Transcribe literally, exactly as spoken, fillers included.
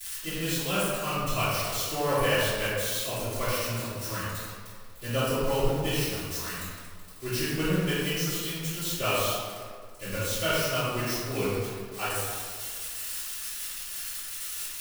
It is left untouched a score of aspects of the question of drink, and of the prohibition of drink, which it would have been interesting to discuss, and the discussion of which would, I